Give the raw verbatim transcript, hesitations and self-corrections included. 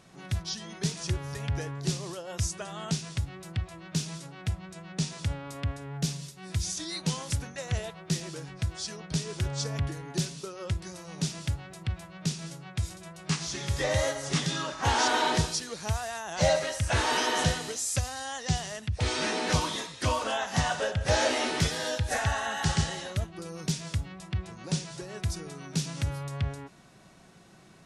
She makes you think that you're a star. She wants the neck, baby. She'll pay the check and get the car. She gets you high, gets you high. Every sign, every sign. You know you're gonna have a very good time. Like that too.